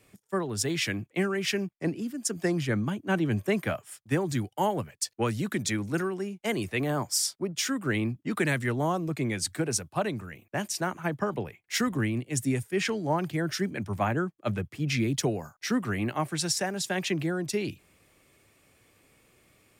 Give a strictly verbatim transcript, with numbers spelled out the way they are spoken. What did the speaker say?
fertilization, aeration, and even some things you might not even think of. They'll do all of it, while you can do literally anything else. With TruGreen, you can have your lawn looking as good as a putting green. That's not hyperbole. TruGreen is the official lawn care treatment provider of the P G A Tour. TruGreen offers a satisfaction guarantee.